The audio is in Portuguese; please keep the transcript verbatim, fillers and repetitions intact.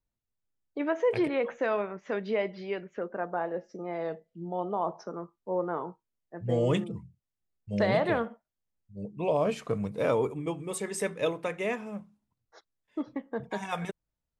E você diria que seu, seu dia a dia do seu trabalho assim é monótono ou não? É bem Muito, muito. sério? Mu- Lógico, é muito. É, o o meu, meu serviço é, é lutar guerra. É a